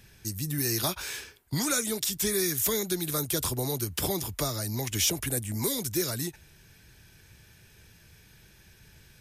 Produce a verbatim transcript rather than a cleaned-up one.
et Vidueira. Nous l'avions quitté fin deux mille vingt-quatre au moment de prendre part à une manche de championnat du monde des rallyes.